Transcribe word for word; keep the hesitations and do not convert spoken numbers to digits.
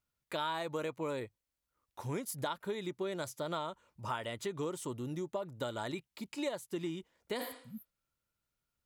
काय बरें पळय, खंयच दाखय लिपय नासतना भाड्याचें घर सोदून दिवपाक दलाली कितली आसतली तें